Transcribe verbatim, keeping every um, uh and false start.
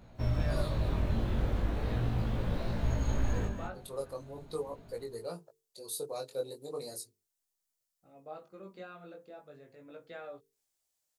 थोड़ा कम वम तो हम कर ही देगा, तो उससे बात कर लेंगे बढ़िया से। हाँ बात करो, क्या मतलब क्या बजट है, मतलब क्या